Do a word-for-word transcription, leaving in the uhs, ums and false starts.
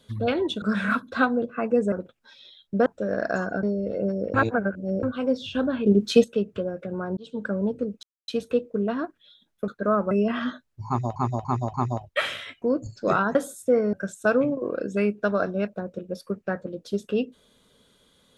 يعني مش جربت اعمل حاجه زي برضه. بس آه، آه، آه، آه، بعمل حاجه شبه التشيز كيك كده، كان ما عنديش مكونات التشيز كيك كلها في اختراع بيها. بسكوت وقعدت بس كسره زي الطبقه اللي هي بتاعت البسكوت بتاعت التشيز كيك،